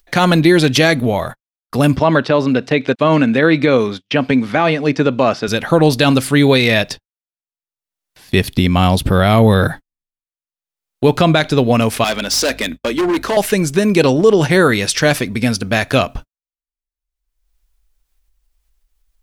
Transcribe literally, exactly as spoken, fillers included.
commandeers a Jaguar. Glenn Plummer tells him to take the phone, and there he goes, jumping valiantly to the bus as it hurtles down the freeway at fifty miles per hour. We'll come back to the one oh five in a second, but you'll recall things then get a little hairy as traffic begins to back up.